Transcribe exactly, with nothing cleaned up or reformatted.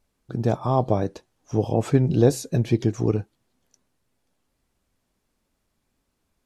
in der Arbeit, woraufhin Less entwickelt wurde.